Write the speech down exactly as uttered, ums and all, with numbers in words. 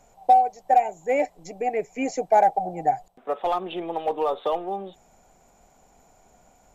pode trazer de benefício para a comunidade? Para falarmos de imunomodulação, vamos